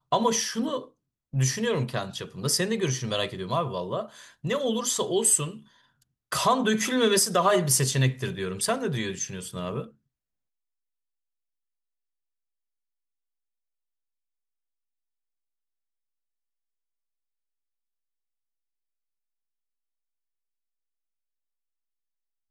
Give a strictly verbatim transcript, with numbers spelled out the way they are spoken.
Ama şunu düşünüyorum kendi çapımda. Senin de görüşünü merak ediyorum abi valla. Ne olursa olsun kan dökülmemesi daha iyi bir seçenektir diyorum. Sen ne diyor düşünüyorsun abi?